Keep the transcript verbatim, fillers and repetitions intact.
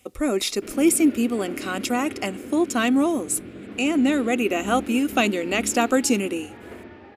approach to placing people in contract and full-time roles, and they're ready to help you find your next opportunity.